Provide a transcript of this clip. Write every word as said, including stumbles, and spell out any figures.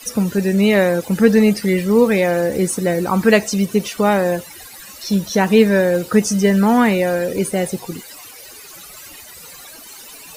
qu'on peut donner, euh, qu'on peut donner tous les jours et, euh, et c'est la, un peu l'activité de choix euh, qui, qui arrive euh, quotidiennement et, euh, et c'est assez cool.